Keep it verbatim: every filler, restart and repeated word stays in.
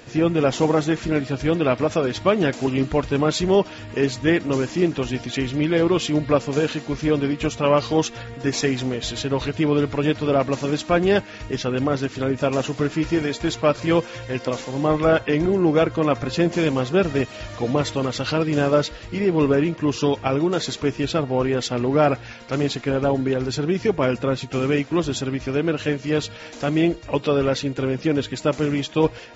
de las obras de finalización de la Plaza de España, cuyo importe máximo es de novecientos dieciséis mil euros y un plazo de ejecución de dichos trabajos de seis meses. El objetivo del proyecto de la Plaza de España es, además de finalizar la superficie de este espacio, el transformarla en un lugar con la presencia de más verde, con más zonas ajardinadas y devolver incluso algunas especies arbóreas al lugar. También se creará un vial de servicio para el tránsito de vehículos de servicio de emergencias. También otra de las intervenciones que está previsto